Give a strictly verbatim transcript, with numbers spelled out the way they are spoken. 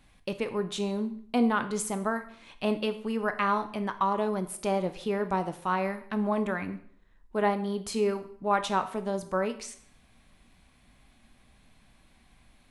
if it were June and not December, and if we were out in the auto instead of here by the fire, I'm wondering, would I need to watch out for those brakes?